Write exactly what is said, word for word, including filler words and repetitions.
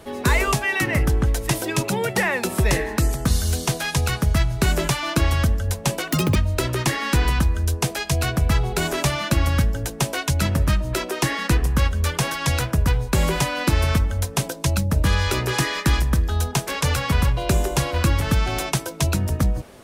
Are you feeling it? Since you move dancing.